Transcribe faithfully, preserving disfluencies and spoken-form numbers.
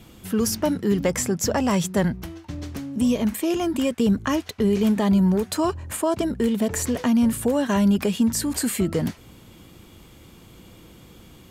Fluss beim Ölwechsel zu erleichtern. Wir empfehlen dir, dem Altöl in deinem Motor vor dem Ölwechsel einen Vorreiniger hinzuzufügen.